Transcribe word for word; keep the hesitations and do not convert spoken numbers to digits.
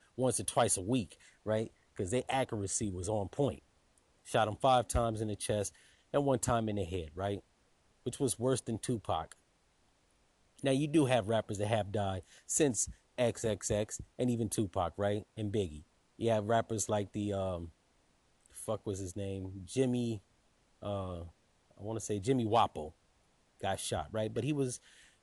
once or twice a week, right? Because their accuracy was on point. Shot him five times in the chest and one time in the head, right? Which was worse than Tupac. Now, you do have rappers that have died since X X X and even Tupac, right? And Biggie. You have rappers like the, um, fuck was his name? Jimmy, uh, I want to say Jimmy Wapo got shot, right? But he was